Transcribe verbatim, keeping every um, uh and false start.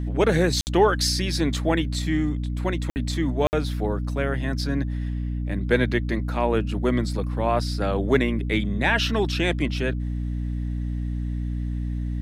What a historic season twenty-two, twenty twenty-two was for Claire Hansen and Benedictine College women's lacrosse, uh, winning a national championship